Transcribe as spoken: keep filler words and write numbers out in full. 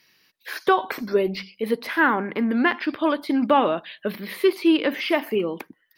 Stocksbridge is a town in the Metropolitan Borough of the City of Sheffield.